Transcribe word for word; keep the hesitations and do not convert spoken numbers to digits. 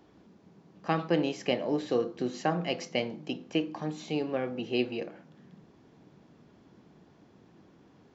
companies can also to some extent dictate consumer behaviour